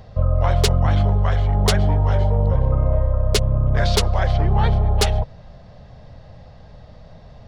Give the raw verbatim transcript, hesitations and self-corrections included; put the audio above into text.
Wifey, wifey, wifey, wifey, wifey, wifey. That's your wifey, wifey, wifey.